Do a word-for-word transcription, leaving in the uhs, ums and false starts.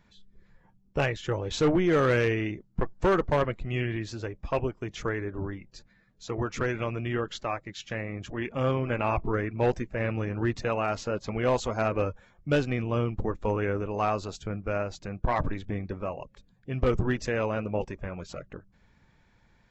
Thanks, Charlie. So we are a, Preferred Apartment Communities is a publicly traded REIT. So we're traded on the New York Stock Exchange. We own and operate multifamily and retail assets, and we also have a mezzanine loan portfolio that allows us to invest in properties being developed in both retail and the multifamily sector.